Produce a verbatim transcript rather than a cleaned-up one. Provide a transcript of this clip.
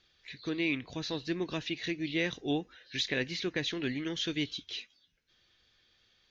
qui connaît une croissance démographique régulière au jusqu'à la dislocation de l'Union soviétique.